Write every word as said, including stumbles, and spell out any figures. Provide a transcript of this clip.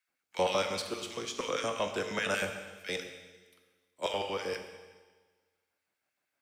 hvor man skriver små historier om dem, man er fan. Og øh,